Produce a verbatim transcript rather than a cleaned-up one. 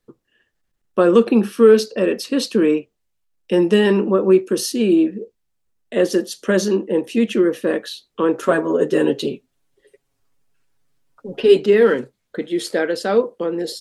by looking first at its history and then what we perceive as its present and future effects on tribal identity. Okay, Darren, could you start us out on this